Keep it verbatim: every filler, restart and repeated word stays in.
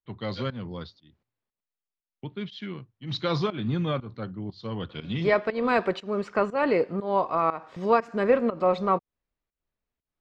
указания властей. Вот и все. Им сказали, не надо так голосовать. Они... Я понимаю, почему им сказали, но а, власть, наверное, должна